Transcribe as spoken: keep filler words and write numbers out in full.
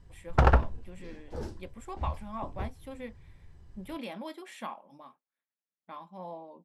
时好，就是也不是说保持很好关系，就是你就联络就少了嘛。然后